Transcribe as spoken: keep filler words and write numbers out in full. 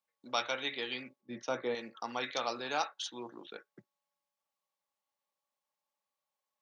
bakarrik egin ditzakeen hamaika galdera zudur luze.